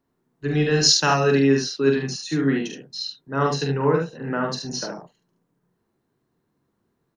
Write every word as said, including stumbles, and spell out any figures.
The municipality is split into two regions, Mountain North and Mountain South.